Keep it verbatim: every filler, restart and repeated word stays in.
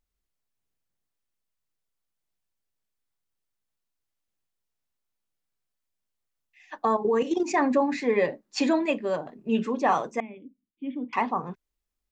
呃，我印象中是其中那个女主角在接受采访